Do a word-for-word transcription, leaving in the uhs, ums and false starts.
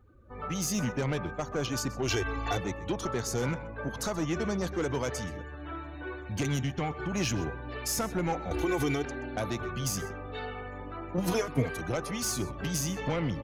Busy lui permet de partager ses projets avec d'autres personnes pour travailler de manière collaborative. Gagnez du temps tous les jours, simplement en prenant vos notes avec Busy. Ouvrez un compte gratuit sur busy point me.